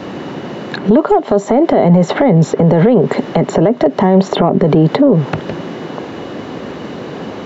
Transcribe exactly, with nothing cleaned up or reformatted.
Look out for Santa and his friends in the rink at selected times throughout the day too.